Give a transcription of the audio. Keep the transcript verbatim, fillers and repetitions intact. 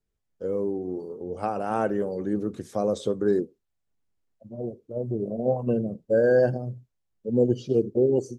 É o, o Harari, é um livro que fala sobre a evolução do homem na Terra, como ele chegou,